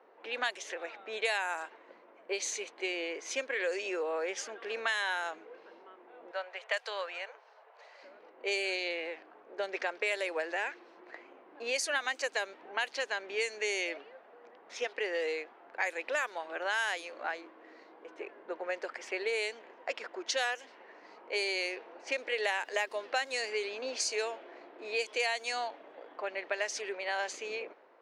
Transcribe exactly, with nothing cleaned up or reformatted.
El clima que se respira es, este, siempre lo digo, es un clima donde está todo bien, eh, donde campea la igualdad, y es una marcha, tam, marcha también de, siempre de, hay reclamos, ¿verdad? Hay, hay este, documentos que se leen, hay que escuchar, eh, siempre la, la acompaño desde el inicio, y este año con el Palacio iluminado así,